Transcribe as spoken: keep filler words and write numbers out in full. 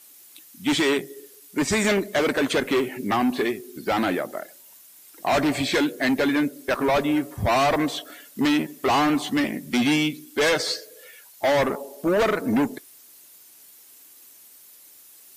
जिसे precision agriculture के नाम से जाना जाता है। आर्टिफिशियल इंटेलिजेंस टेक्नोलॉजी फार्म्स में, प्लांट्स में डिजीज, पेस्ट और पुअर न्यूट्रिशन